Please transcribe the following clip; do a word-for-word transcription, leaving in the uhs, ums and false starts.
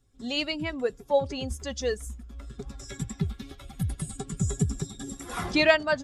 leaving him with fourteen stitches. Kiran Majumdar